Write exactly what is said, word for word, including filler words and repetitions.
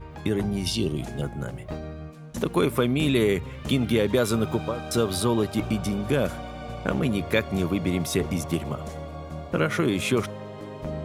иронизирует над нами. С такой фамилией кинги обязаны купаться в золоте и деньгах, а мы никак не выберемся из дерьма. Хорошо еще, что